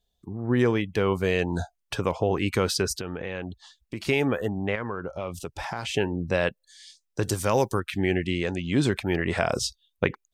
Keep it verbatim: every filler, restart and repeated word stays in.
really dove in to the whole ecosystem and became enamored of the passion that the developer community and the user community has. Like